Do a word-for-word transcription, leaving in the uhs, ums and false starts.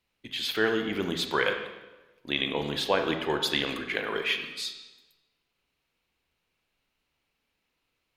Each is fairly evenly spread, leaning only slightly towards the younger generations.